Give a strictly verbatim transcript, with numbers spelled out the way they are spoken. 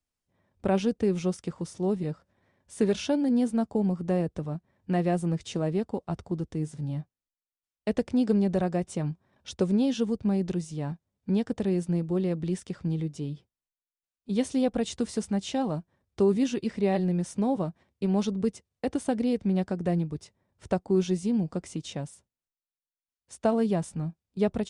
Прожитые в жестких условиях, совершенно незнакомых до этого, навязанных человеку откуда-то извне. Эта книга мне дорога тем, что в ней живут мои друзья, некоторые из наиболее близких мне людей. Если я прочту все сначала, то увижу их реальными снова, и, может быть, это согреет меня когда-нибудь, в такую же зиму, как сейчас. Стало ясно, я прочту